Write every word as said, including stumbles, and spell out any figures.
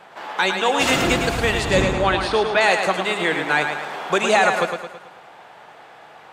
I know he didn't get the finish that he wanted so bad coming in here tonight, but he had a